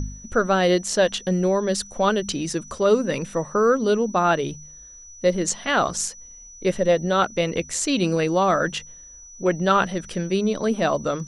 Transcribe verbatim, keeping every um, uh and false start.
provided such enormous quantities of clothing for her little body that his house, if it had not been exceedingly large, would not have conveniently held them.